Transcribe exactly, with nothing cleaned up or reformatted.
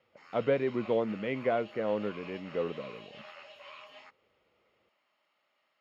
I bet it was on the main guy's calendar and it didn't go to the other one.